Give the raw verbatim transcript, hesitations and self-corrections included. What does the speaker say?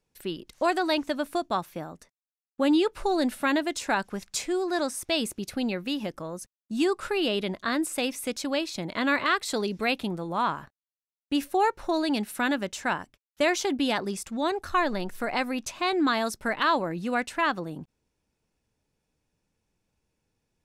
feet, or the length of a football field. When you pull in front of a truck with too little space between your vehicles, you create an unsafe situation and are actually breaking the law. Before pulling in front of a truck, there should be at least one car length for every ten miles per hour you are traveling.